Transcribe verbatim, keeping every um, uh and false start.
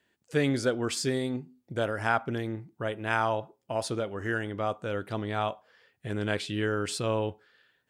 things that we're seeing that are happening right now, also that we're hearing about that are coming out in the next year or so.